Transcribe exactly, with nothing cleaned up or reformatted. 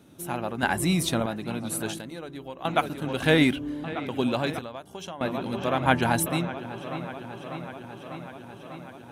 سروران عزیز، شنوندگان دوست داشتنی رادیو قرآن، وقتتون بخیر. به قله های تلاوت خوش آمدید. امیدوارم هر جا هستین